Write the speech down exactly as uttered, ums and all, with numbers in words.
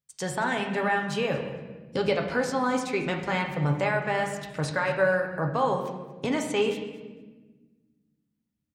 It's designed around you. You'll get a personalized treatment plan from a therapist, prescriber, or both in a safe